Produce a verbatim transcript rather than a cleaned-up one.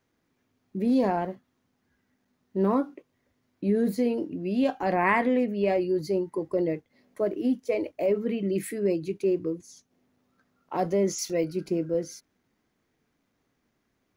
we are not using, we rarely we are using coconut for each and every leafy vegetables, others vegetables.